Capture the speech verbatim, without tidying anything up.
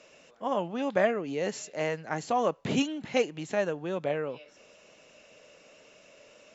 Oh, wheelbarrow, yes. And I saw a pink pig beside the wheelbarrow.